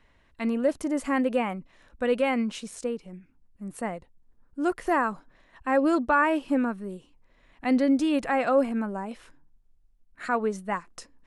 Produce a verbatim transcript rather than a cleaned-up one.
And he lifted his hand again, but again she stayed him, and said, Look thou, I will buy him of thee, and indeed I owe him a life. How is that?